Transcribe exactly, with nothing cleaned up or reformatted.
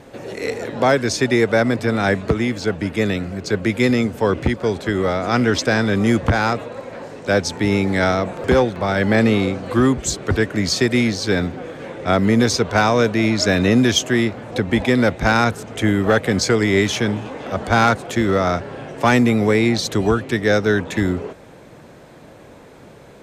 By the city of Edmonton, I believe is a beginning. It's a beginning for people to uh, understand a new path that's being uh, built by many groups, particularly cities and uh, municipalities and industry, to begin a path to reconciliation, a path to uh, finding ways to work together to